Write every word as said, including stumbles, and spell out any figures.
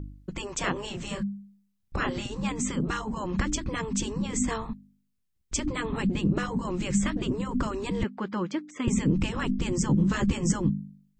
Tình trạng nghỉ việc. Quản lý nhân sự bao gồm các chức năng chính như sau. Chức năng hoạch định bao gồm việc xác định nhu cầu nhân lực của tổ chức, xây dựng kế hoạch tuyển dụng và tuyển dụng,